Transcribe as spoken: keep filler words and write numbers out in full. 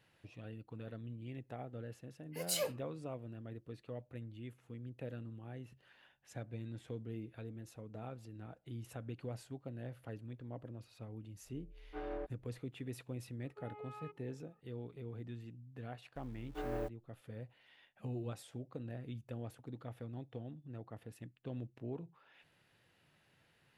Já quando eu era menino e tal, adolescência ainda, ainda usava, né? Mas depois que eu aprendi, fui me inteirando mais, sabendo sobre alimentos saudáveis e, na- e saber que o açúcar, né, faz muito mal para nossa saúde em si. Depois que eu tive esse conhecimento, cara, com certeza eu, eu reduzi drasticamente, né, ali o café, o açúcar, né? Então o açúcar do café eu não tomo, né? O café sempre tomo puro.